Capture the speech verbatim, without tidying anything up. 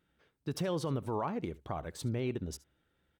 Details on the variety of products made in the